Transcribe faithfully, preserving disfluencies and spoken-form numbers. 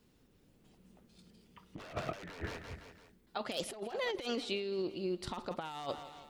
Okay, so one of the things you, you talk about